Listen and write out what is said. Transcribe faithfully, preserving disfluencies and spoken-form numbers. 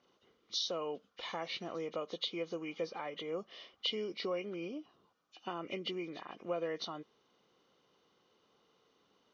so passionately about the tea of the week as I do, to join me um, in doing that, whether it's on